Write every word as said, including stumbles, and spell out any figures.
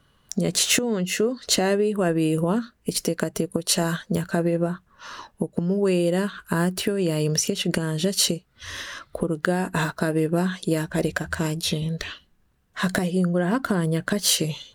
Nyakicuncu kyabihwabihwa ekiteekateeko kya nyakabeba okumuhwera atyo yayimutsya ekiganja kye kuruga aha kabeba yakareka kagyenda hakahinguraho akanya kakye